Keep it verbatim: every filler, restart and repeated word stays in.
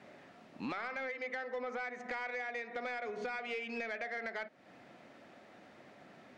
මානව හිමිකම් කොමසාරිස් කාර්යාලයෙන් තමයි අර උසාවියේ ඉන්න වැඩ කරන